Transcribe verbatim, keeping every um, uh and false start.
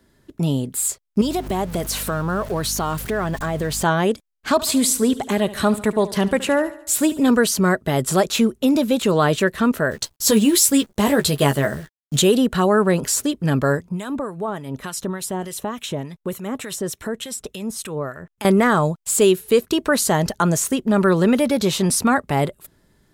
needs. Need a bed that's firmer or softer on either side? Helps you sleep at a comfortable temperature? Sleep Number Smart Beds let you individualize your comfort, so you sleep better together. J D Power ranks Sleep Number number one in customer satisfaction with mattresses purchased in-store. And now, save fifty percent on the Sleep Number Limited Edition Smart Bed